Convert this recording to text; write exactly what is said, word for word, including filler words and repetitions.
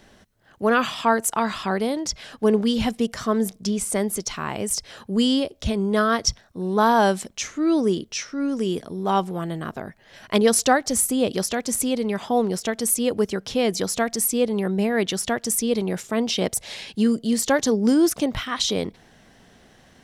When our hearts are hardened, when we have become desensitized, we cannot love, truly, truly love one another. And you'll start to see it. You'll start to see it in your home. You'll start to see it with your kids. You'll start to see it in your marriage. You'll start to see it in your friendships. You, you start to lose compassion.